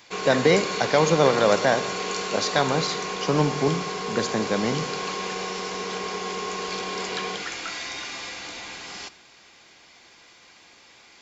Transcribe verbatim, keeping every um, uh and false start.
També, a causa de la gravetat, les cames són un punt d'estancament.